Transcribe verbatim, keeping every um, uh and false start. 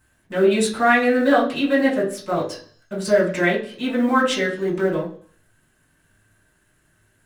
No use crying in the milk, even if it's spilt, observed Drake, even more cheerfully brutal.